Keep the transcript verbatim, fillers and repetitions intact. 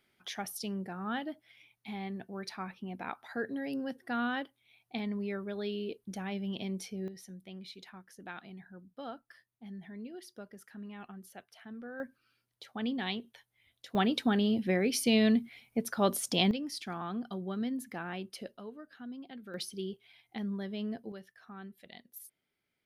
trusting God, and we're talking about partnering with God. And we are really diving into some things she talks about in her book. And her newest book is coming out on September twenty-ninth, twenty twenty, very soon. It's called Standing Strong, A Woman's Guide to Overcoming Adversity and Living with Confidence.